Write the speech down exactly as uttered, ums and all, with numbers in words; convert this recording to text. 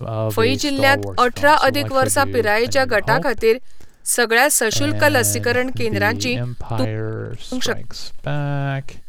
फई जिल्ल्यांत अठरा अदीक वर्सां पिरायेच्या गटा खातीर सगळ्या सशुल्क लसीकरण केंद्रांची तूं शकता.